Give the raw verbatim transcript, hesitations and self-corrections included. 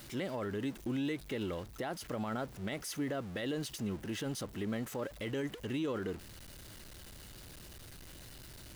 फाटले ऑर्डरींत उल्लेख केल्लो त्याच प्रमाणांत Maxvida balanced nutrition supplement for adult reorder.